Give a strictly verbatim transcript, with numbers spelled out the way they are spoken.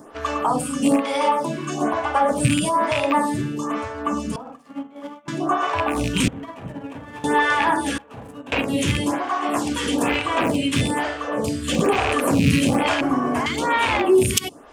Auf Jude, Patia Vena.